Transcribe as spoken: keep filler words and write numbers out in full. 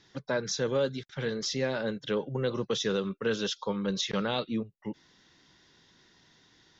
Per tant, saber diferenciar entre una agrupació d'empreses convencional i un club.